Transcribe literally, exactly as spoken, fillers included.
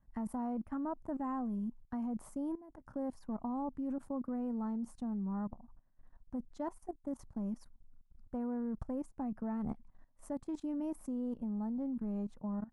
As I had come up the valley, I had seen that the cliffs were all beautiful gray limestone marble, but just at this place they were replaced by granite, such as you may see in London Bridge or